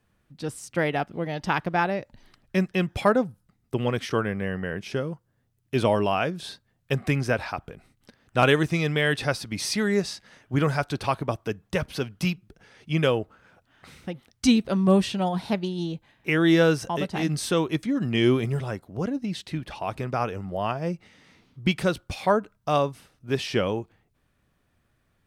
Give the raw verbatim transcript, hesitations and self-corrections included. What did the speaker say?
just straight up, we're going to talk about it. And and part of the One Extraordinary Marriage show is our lives and things that happen. Not everything in marriage has to be serious. We don't have to talk about the depths of deep, you know, like deep, emotional, heavy areas all the time. And so if you're new and you're like, what are these two talking about and why? Because part of this show